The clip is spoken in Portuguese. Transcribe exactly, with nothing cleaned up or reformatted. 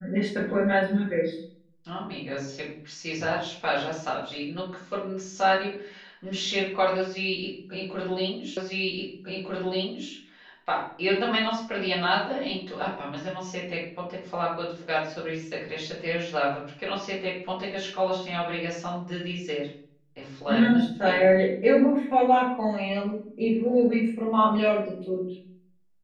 Este apoio mais uma vez. Oh, amiga, sempre precisares, pá, já sabes. E no que for necessário, mexer cordas e, e, e cordelinhos, e, e, e cordelinhos, pá, eu também não se perdia nada em tu. Ah, pá, mas eu não sei até que ponto é que falar com o advogado sobre isso da creche até ajudava, porque eu não sei até que ponto é que as escolas têm a obrigação de dizer. É fleira, Não mas sei, devia. olha, eu vou falar com ele e vou-o informar melhor de tudo.